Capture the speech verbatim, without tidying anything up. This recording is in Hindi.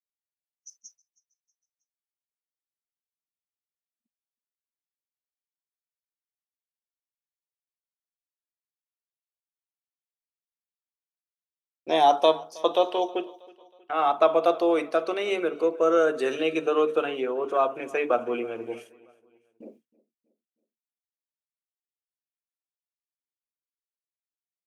नहीं आता पता तो कुछ। हाँ आता पता तो इतना तो नहीं है मेरे को, पर झेलने की जरूरत तो नहीं है, वो तो आपने सही बात बोली मेरे को।